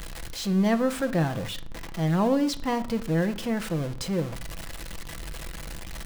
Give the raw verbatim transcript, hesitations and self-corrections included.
She never forgot it, and always packed it very carefully, too.